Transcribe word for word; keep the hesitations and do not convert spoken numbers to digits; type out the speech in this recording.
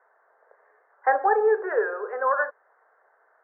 And what do you do in order